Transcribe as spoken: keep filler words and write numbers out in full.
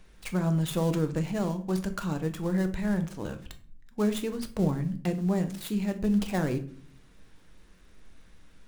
Round the shoulder of the hill was the cottage where her parents lived, where she was born and whence she had been carried.